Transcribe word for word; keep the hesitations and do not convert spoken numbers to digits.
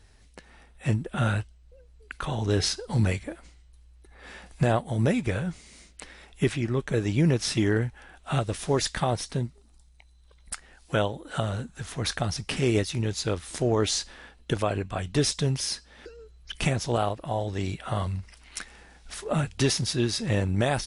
and uh, call this omega. Now omega, if you look at the units here, uh, the force constant, well, uh, the force constant K as units of force divided by distance, cancel out all the um, uh, distances and mass